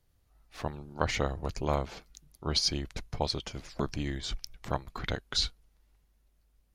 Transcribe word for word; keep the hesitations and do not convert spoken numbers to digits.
"From Russia with Love" received positive reviews from critics.